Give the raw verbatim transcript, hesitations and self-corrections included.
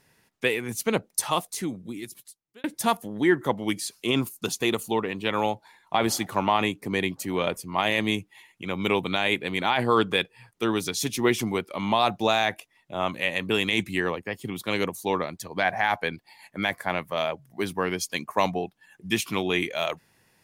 they, it's been a tough two weeks. It's been a tough, weird couple weeks in the state of Florida in general. Obviously, Carmani committing to uh, to Miami, you know, middle of the night. I mean, I heard that there was a situation with Ahmad Black um, and, and Billy Napier. Like, that kid was going to go to Florida until that happened, and that kind of uh, is where this thing crumbled. Additionally, uh,